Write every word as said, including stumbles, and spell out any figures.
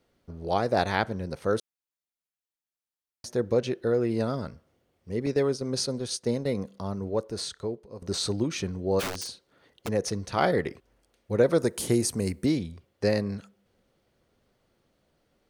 why that happened in the first place, their budget early on. Maybe there was a misunderstanding on what the scope of the solution was in its entirety. Whatever the case may be, then